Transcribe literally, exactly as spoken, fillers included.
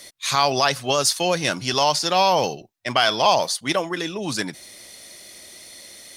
how life was for him. He lost it all. And by loss, we don't really lose anything.